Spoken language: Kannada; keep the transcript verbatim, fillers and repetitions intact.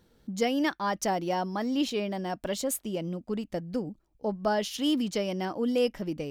ಜೈನ ಆಚಾರ್ಯ ಮಲ್ಲಿಷೇಣನ ಪ್ರಶಸ್ತಿಯನ್ನು ಕುರಿತದ್ದು ಒಬ್ಬ ಶ್ರೀವಿಜಯನ ಉಲ್ಲೇಖವಿದೆ.